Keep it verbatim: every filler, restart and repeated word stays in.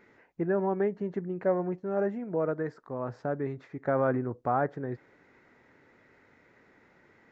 E normalmente a gente brincava muito na hora de ir embora da escola, sabe? A gente ficava ali no pátio, né?